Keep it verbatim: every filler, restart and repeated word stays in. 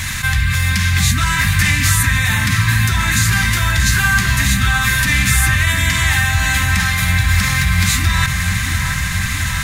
Ich mag dich sehr, Deutschland, Deutschland, ich mag dich sehr.